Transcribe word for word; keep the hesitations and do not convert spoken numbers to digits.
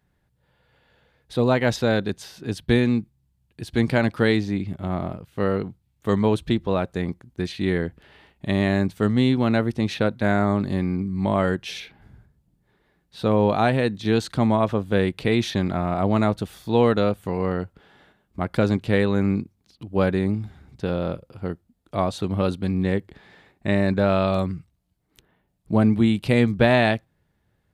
So like I said, it's it's been it's been kind of crazy uh, for for most people, I think, this year. And for me, when everything shut down in March, so I had just come off of vacation. Uh, I went out to Florida for my cousin Kaylin's wedding to her awesome husband, Nick. And um, when we came back,